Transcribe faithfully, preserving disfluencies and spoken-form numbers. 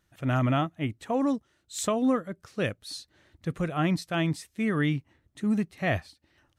phenomena, a total solar eclipse, to put Einstein's theory to the test.